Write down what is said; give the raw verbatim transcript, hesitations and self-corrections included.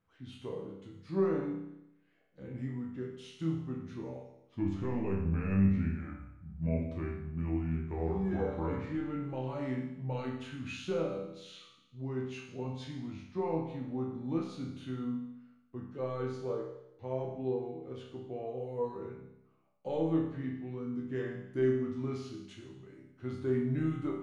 he started to drink, and he would get stupid drunk. So it's kind of like managing a multi-million dollar yeah, corporation. Yeah, giving my, my two cents, which once he was drunk, he wouldn't listen to, but guys like Pablo Escobar and other people in the game, they would listen to me because they knew that